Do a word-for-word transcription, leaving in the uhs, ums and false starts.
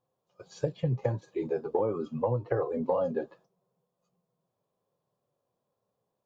with such intensity that the boy was momentarily blinded.